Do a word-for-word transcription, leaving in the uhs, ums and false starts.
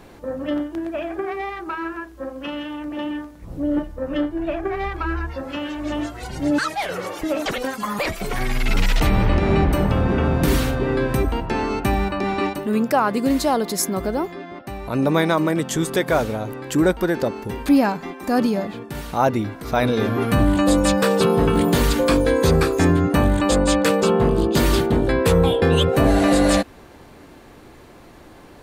నువ్వు ఇంకా ఆది గురించి ఆలోచిస్తున్నావు కదా? అందమైన అమ్మాయిని చూస్తే కాదురా, చూడకపోతే తప్పు. ప్రియా థర్డ్ ఇయర్, ఆది ఫైనల్ ఇయర్.